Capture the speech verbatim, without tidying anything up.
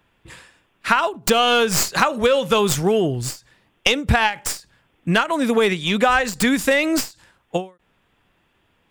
How does, how will those rules impact not only the way that you guys do things, or